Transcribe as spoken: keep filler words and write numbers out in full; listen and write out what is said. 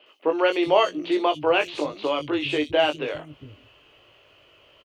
from Remy Martin, Team Up for Excellence. So I appreciate that there.